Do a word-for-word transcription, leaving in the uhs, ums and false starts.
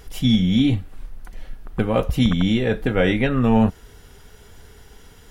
Ti. Det var ti etter veien, og